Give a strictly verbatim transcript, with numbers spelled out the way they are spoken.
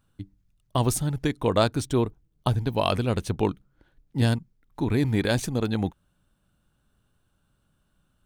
അവസാനത്തെ Kodak store അതിന്റെ വാതിൽ അടച്ചപ്പോൾ ഞാൻ കുറെ നിരാശ നിറഞ്ഞ മുഖ